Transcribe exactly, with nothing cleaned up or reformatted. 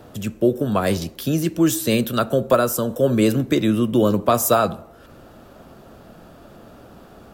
de pouco mais de quinze por cento na comparação com o mesmo período do ano passado.